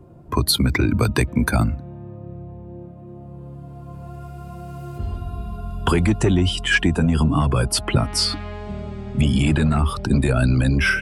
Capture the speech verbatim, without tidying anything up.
Putzmittel überdecken kann. Brigitte Licht steht an ihrem Arbeitsplatz. Wie jede Nacht, in der ein Mensch